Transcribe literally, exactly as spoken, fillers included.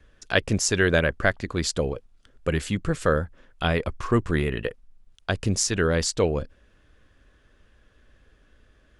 I consider that I practically stole it, but if you prefer, I appropriated it. I consider I stole it.